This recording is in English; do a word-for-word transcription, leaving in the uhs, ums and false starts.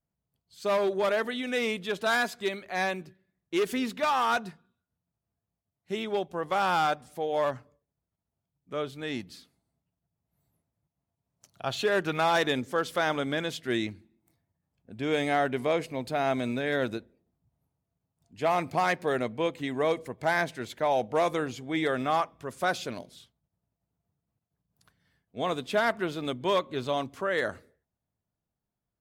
So whatever you need, just ask Him, and if He's God, He will provide for those needs. I shared tonight in First Family Ministry, doing our devotional time in there, that John Piper, in a book he wrote for pastors called Brothers, We Are Not Professionals. One of the chapters in the book is on prayer.